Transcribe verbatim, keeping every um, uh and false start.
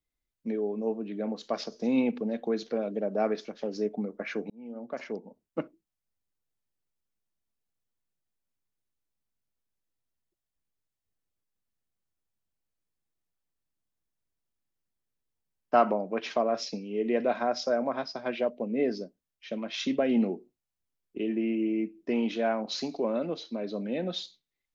meu novo, digamos, passatempo, né? Coisas pra, agradáveis para fazer com o meu cachorrinho. É um cachorro. Tá bom, vou te falar assim. Ele é da raça, é uma raça japonesa, chama Shiba Inu. Ele tem já uns cinco anos, mais ou menos.